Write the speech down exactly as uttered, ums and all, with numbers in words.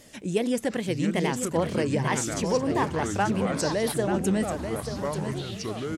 El este președintele Ascor Răiași și voluntar la Sram, bineînțeles. Mulțumesc!